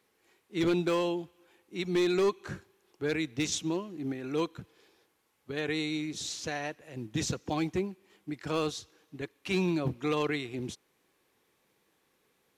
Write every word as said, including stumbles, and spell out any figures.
Even though it may look very dismal, it may look very sad and disappointing, because the King of Glory himself